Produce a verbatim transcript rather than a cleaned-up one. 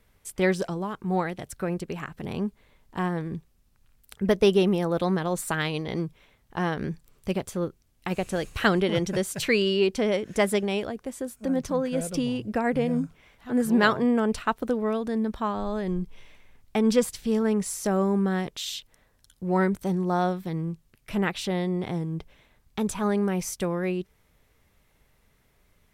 There's a lot more that's going to be happening. Um, but they gave me a little metal sign, and um, they got to, I got to like pound it into this tree to designate like this is the Metolius garden yeah. on this cool. mountain on top of the world in Nepal, and and just feeling so much warmth and love and connection, and and telling my story.